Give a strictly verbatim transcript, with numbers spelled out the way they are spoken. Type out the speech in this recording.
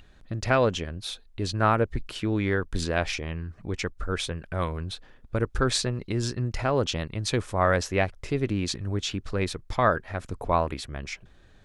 Intelligence is not a peculiar possession which a person owns, but a person is intelligent insofar as the activities in which he plays a part have the qualities mentioned.